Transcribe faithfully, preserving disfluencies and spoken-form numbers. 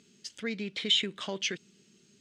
three D tissue culture